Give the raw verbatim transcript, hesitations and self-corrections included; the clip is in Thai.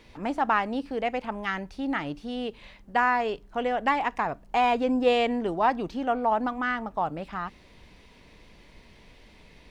ไม่สบายนี่คือได้ไปทำงานที่ไหนที่ได้เขาเรียกว่าได้อากาศแบบแอร์เย็นๆหรือว่าอยู่ที่ร้อนๆมากๆมาก่อนไหมคะ